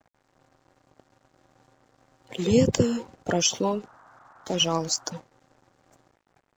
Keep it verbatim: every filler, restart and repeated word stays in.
Лето прошло, пожалуйста.